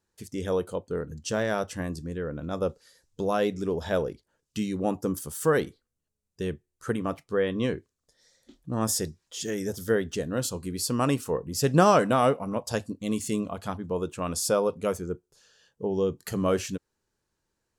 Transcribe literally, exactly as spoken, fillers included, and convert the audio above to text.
fifty helicopter and a J R transmitter and another Blade little heli. Do you want them for free? They're pretty much brand new. And I said, gee, that's very generous. I'll give you some money for it. He said, no, no, I'm not taking anything. I can't be bothered trying to sell it, go through the all the commotion.